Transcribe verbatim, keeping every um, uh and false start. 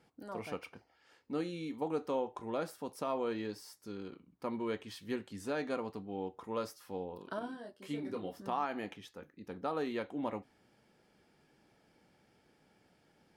No, troszeczkę. Tak. No i w ogóle to królestwo całe jest, tam był jakiś wielki zegar, bo to było królestwo A, Kingdom of Time, jakieś tak i tak dalej. Jak umarł